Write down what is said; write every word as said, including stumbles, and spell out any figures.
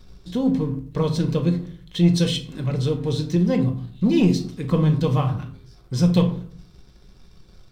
stóp procentowych, czyli coś bardzo pozytywnego, nie jest komentowana. Za to